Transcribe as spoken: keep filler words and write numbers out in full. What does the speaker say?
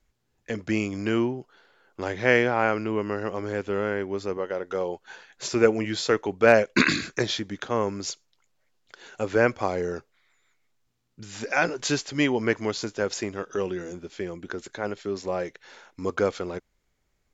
and being new, like, hey, hi, I'm new, I'm, I'm Heather, hey, what's up, I gotta go. So that when you circle back and she becomes a vampire, that just to me would make more sense to have seen her earlier in the film because it kind of feels like MacGuffin, like